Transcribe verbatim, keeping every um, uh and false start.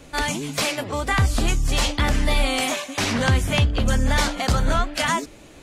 생각보다 쉽지 않네 너의 생일과 너의 번호까지